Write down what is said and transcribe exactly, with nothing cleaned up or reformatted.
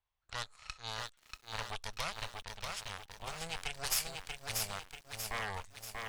как работодатель, работодатель, он меня пригласил, меня пригласил, пригласил.